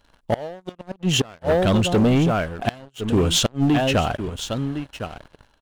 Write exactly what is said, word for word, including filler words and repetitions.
All that I desire comes to me as to a Sunday child.